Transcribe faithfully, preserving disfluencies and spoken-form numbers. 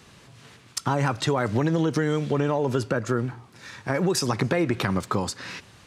I have two. I have one in the living room, one in Oliver's bedroom. Uh, it works as like a baby cam, of course.